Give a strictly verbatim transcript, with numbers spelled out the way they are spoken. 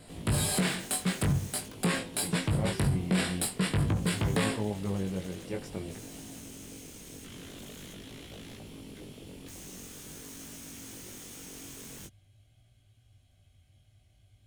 Еще раз, и никого в голове даже текста нет.